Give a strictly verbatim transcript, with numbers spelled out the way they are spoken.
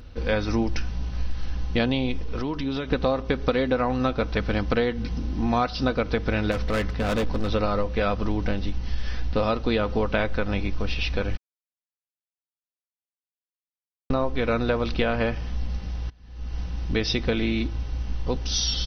As root, यानी root user के तौर पे परेड अराउंड ना करते फिरें, परेड मार्च ना करते फिरें लेफ्ट राइट के, हर एक को नजर आ रहा हो कि आप रूट हैं जी, तो हर कोई आपको अटैक करने की कोशिश करे ना हो कि रन लेवल क्या है बेसिकली। उप्स